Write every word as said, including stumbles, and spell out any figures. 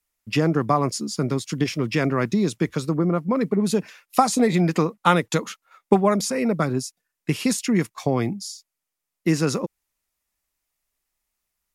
gender balances and those traditional gender ideas because the women have money. But it was a fascinating little anecdote. But what I'm saying about is the history of coins is as